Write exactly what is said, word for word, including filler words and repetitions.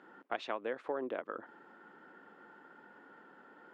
I shall therefore endeavor